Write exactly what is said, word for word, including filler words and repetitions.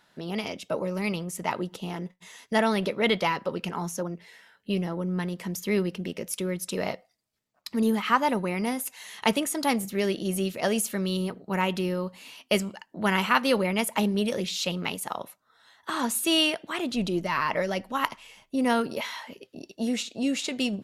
manage, but we're learning so that we can not only get rid of debt, but we can also, when, you know, when money comes through, we can be good stewards to it. When you have that awareness, I think sometimes it's really easy, for, at least for me, what I do is when I have the awareness, I immediately shame myself. Oh, see, why did you do that? Or like, why, you know, you, sh- you should be